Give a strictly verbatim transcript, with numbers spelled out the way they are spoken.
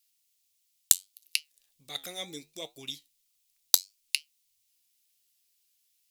Bakanga memkpu akoli.